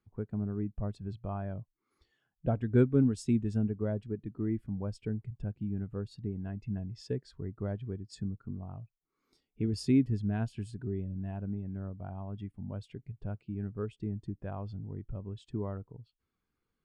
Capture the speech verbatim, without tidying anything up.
quick, I'm going to read parts of his bio. Doctor Goodwin received his undergraduate degree from Western Kentucky University in nineteen ninety-six, where he graduated summa cum laude. He received his master's degree in anatomy and neurobiology from Western Kentucky University in two thousand, where he published two articles.